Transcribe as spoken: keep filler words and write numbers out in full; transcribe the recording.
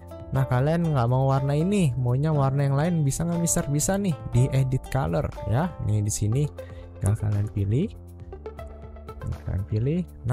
Nah kalian nggak mau warna ini, maunya warna yang lain, bisa nggak mister? Bisa nih di edit color ya. Nih di sini tinggal kalian pilih, kalian pilih. Nah,